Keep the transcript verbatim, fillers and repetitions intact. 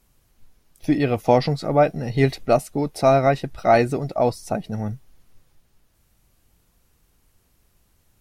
Für ihre Forschungsarbeiten erhielt Blasko zahlreiche Preise und Auszeichnungen.